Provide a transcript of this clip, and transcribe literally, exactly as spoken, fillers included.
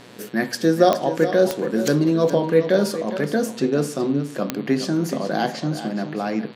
Next is the operators. What is the meaning of operators? Operators trigger some computations or actions when applied